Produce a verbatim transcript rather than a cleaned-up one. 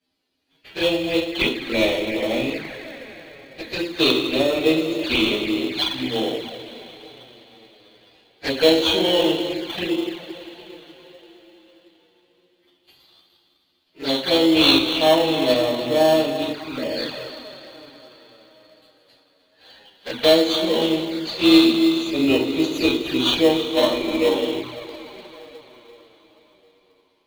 ลงในจิตเหล่านั้นจะเกิดมาเล่นเกมสงบแต่ก็ช่วงแล้วก็มีเข้าน้ำบ้างนิดหน่อยแต่ก็ช่วงที่สนุกที่สุดคือช่วงก่อนลง